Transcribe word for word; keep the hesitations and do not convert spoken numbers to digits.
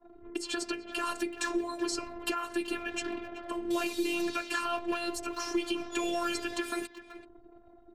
It's just a gothic tour with some gothic imagery. The lightning, the cobwebs, the creaking doors, the different...